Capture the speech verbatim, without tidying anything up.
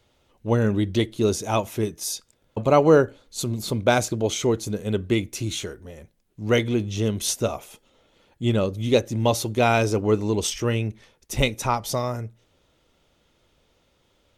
wearing ridiculous outfits. But I wear some some basketball shorts and a, and a big t-shirt, man. Regular gym stuff. You know, you got the muscle guys that wear the little string tank tops on.